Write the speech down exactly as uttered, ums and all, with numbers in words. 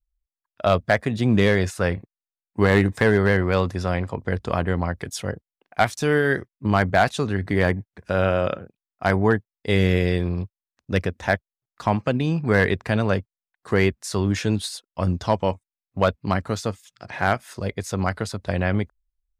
uh, packaging there is like very, very, very well designed compared to other markets, right? After my bachelor degree, I, uh, I worked in like a tech company where it kind of like create solutions on top of what Microsoft have. Like it's a Microsoft Dynamics